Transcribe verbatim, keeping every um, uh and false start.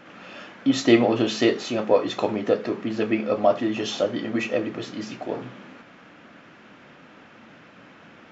its statement also said Singapore is committed to preserving a multiracial society in which every person is equal